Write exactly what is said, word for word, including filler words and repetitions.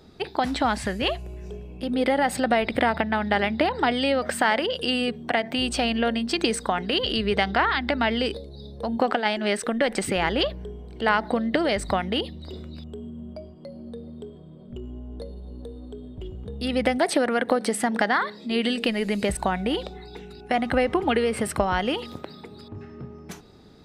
కొంచెం వస్తుంది. ఈ మిర్రర్ అసలు బయటికి రాకుండా ఉండాలంటే మళ్ళీ ఒకసారి ఈ ప్రతి చైన్లో నుంచి తీసుకోండి ఈ విధంగా. అంటే మళ్ళీ ఇంకొక లైన్ వేసుకుంటూ వచ్చేసేయాలి, లాక్కుంటూ వేసుకోండి. ఈ విధంగా చివరి వరకు వచ్చేసాం కదా, నీడిల్ కిందకి దింపేసుకోండి. వెనక వైపు ముడి వేసేసుకోవాలి.